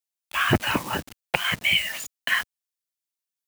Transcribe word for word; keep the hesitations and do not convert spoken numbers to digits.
father was Burmese and